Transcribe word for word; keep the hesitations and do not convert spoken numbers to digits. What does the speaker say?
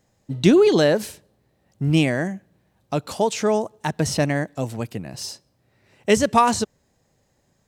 Do we live near a cultural epicenter of wickedness? Is it possible